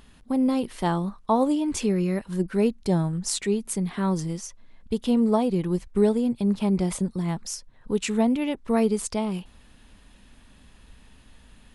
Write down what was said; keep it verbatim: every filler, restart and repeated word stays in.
When night fell, all the interior of the great dome, streets and houses, became lighted with brilliant incandescent lamps, which rendered it bright as day.